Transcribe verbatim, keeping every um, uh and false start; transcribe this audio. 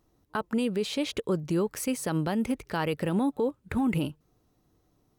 अपने विशिष्ट उद्योग से संबंधित कार्यक्रमों को ढूंढें।